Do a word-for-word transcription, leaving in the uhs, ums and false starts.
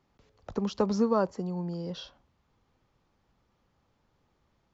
потому что обзываться не умеешь